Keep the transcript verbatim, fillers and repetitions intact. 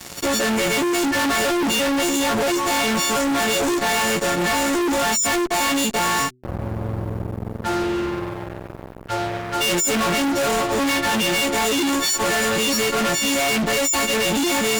En este momento, una camioneta Hilux color gris reconocida en varias fotografías